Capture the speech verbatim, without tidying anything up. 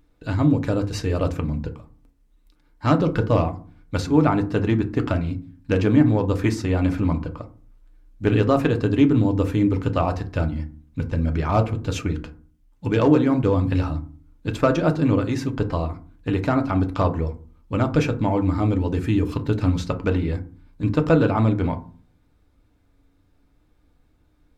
أهم وكالات السيارات في المنطقة. هذا القطاع مسؤول عن التدريب التقني لجميع موظفي الصيانة في المنطقة، بالإضافة لتدريب الموظفين بالقطاعات الثانية مثل المبيعات والتسويق. وبأول يوم دوام إلها اتفاجأت أنه رئيس القطاع اللي كانت عم بتقابله وناقشت معه المهام الوظيفية وخطتها المستقبلية انتقل للعمل بم...